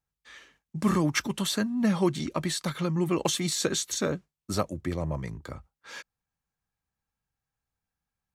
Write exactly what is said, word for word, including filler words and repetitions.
Broučku, to se nehodí, abys takhle mluvil o svý sestře, zaupila maminka.